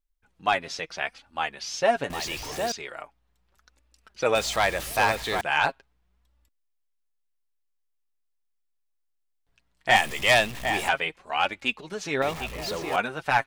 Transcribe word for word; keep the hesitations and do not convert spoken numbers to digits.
minus six x minus seven minus is equal seven. to zero. So let's try to factor so that. And again, and we have a product equal to zero, equal so to zero. one of the factors